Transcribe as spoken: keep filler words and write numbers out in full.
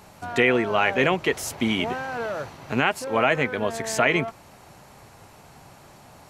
daily life. They don't get speed. And that's what I think the most exciting